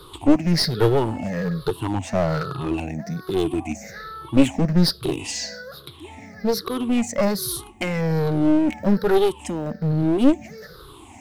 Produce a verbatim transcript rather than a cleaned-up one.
Curvis y luego eh, empezamos a hablar de ti. Eh, de ti. Miss Curvis, ¿qué es? Miss Curvis es eh, un proyecto mío